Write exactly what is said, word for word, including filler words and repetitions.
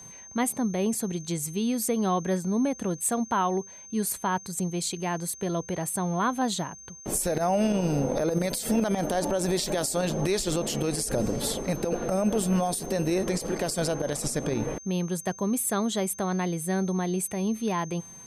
mas também sobre desvios em obras no metrô de São Paulo e os fatos investigados pela Operação Lava Jato. Serão elementos fundamentais para as investigações destes outros dois escândalos. Então, ambos, no nosso entender, têm explicações a dar a essa C P I. Membros da comissão já estão analisando uma lista enviada em